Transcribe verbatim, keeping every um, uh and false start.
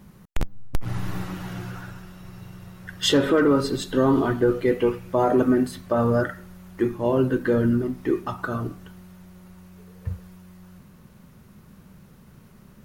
Shepherd was a strong advocate of Parliament's power to hold the government to account.